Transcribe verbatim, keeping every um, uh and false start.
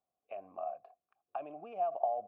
and mud. I mean, we have all